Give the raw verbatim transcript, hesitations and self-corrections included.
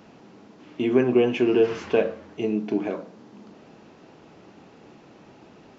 even grandchildren step in to help